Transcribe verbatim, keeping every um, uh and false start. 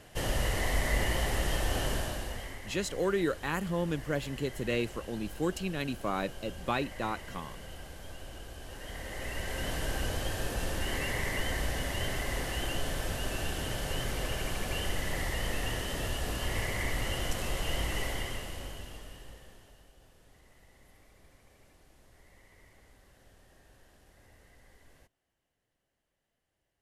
Just order your at-home impression kit today for only fourteen ninety-five at Byte dot com.